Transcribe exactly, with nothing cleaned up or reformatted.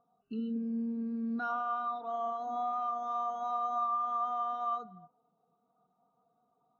إنا راد